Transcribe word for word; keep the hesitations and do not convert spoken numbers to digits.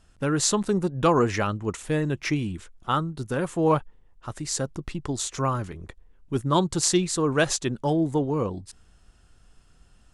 There is something that Dorozhand would fain achieve, and, therefore, hath he set the people striving, with none to cease or rest in all the world.